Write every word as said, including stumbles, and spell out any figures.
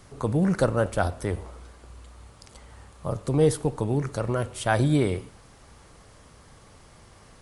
कबूल करना चाहते हो और तुम्हें इसको कबूल करना चाहिए,